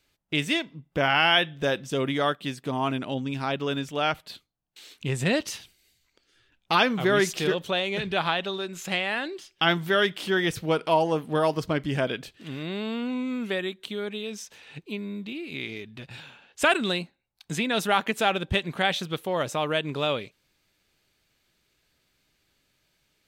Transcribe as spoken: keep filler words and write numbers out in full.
Is it bad that Zodiark is gone and only Hydaelyn is left? Is it? I'm Are very we still cu- playing it into Hydaelyn's hand. I'm very curious what all of where all this might be headed. Mm, very curious indeed. Suddenly, Xenos rockets out of the pit and crashes before us, all red and glowy.